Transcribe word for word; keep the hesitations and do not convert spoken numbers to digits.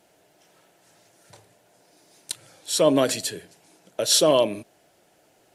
Psalm ninety-two, a psalm